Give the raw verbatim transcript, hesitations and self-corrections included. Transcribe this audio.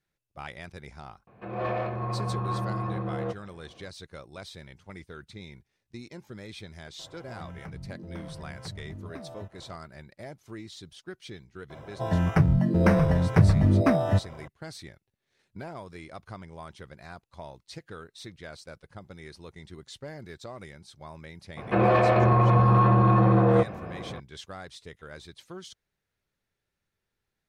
by Anthony Ha. Since it was founded by journalist Jessica Lessin in twenty thirteen, The Information has stood out in the tech news landscape for its focus on an ad-free, subscription-driven business model that seems increasingly prescient. Now, the upcoming launch of an app called Ticker suggests that the company is looking to expand its audience while maintaining that subscription model. The Information describes Ticker as its first